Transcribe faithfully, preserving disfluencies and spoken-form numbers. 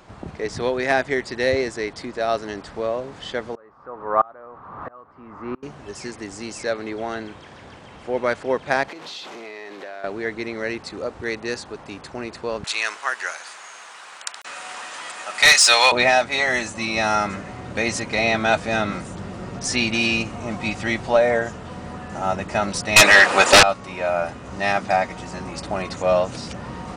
Okay, so what we have here today is a two thousand twelve Chevrolet Silverado L T Z. This is the Z seventy-one four by four package, and uh, we are getting ready to upgrade this with the twenty twelve G M hard drive. Okay, so what we have here is the um, basic A M F M C D M P three player uh, that comes standard without the uh, nav packages in these twenty twelves.